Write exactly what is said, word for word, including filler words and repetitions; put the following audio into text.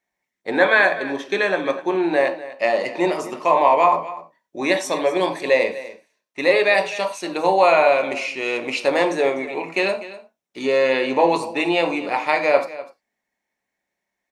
إنما المشكلة لمّا تكون آآ اتنين أصدقاء مع بعض ويحصل ما بينهم خلاف، تلاقي بقى الشخص اللي هو مش مش تمام زي ما بنقول كده ي يبوّظ الدنيا ويبقى حاجة